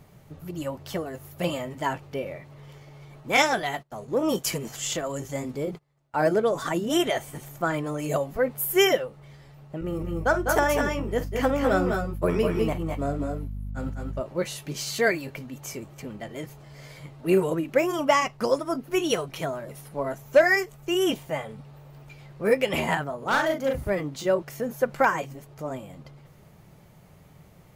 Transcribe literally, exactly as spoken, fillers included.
video killer fans out there. Now that the Looney Tunes show has ended, our little hiatus is finally over too. I mean, sometime this coming month, month, or maybe next, next month, month um, um, but we're be sure you can be too tuned, that is. We will be bringing back Goldenbook Video Killers for a third season. We're gonna have a lot of different jokes and surprises planned.